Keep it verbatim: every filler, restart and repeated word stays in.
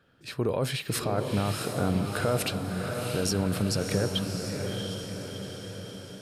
Ich wurde häufig gefragt nach ähm, Curved-Versionen von dieser Cap.